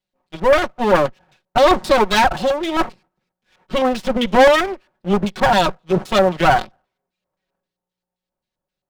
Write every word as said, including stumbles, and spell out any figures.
Therefore, also that Holy One who is to be born will be called the Son of God.